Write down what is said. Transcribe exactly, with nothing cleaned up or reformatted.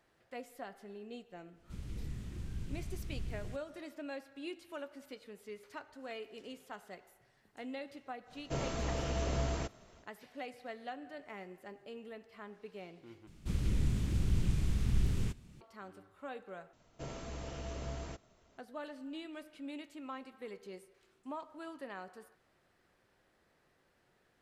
They certainly need them. Mister Speaker, Wilden is the most beautiful of constituencies tucked away in East Sussex and noted by G K Chesterton as the place where London ends and England can begin. Mm-hmm. Towns of Crowborough, as well as numerous community-minded villages, mark Wilden out as